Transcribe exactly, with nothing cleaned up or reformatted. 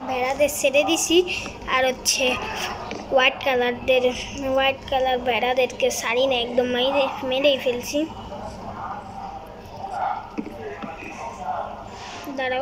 বেড়াদের ছেড়ে দিছি আর হচ্ছে হোয়াইট কালারদের হোয়াইট কালার বেড়াদেরকে শাড়ি না একদম মেরে মেরেই ফেলছি। দাঁড়াও